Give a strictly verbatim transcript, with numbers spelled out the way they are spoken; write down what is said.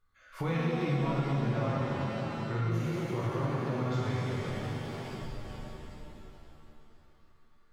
Fue el último álbum de la banda, producido por Robert Thomas Baker.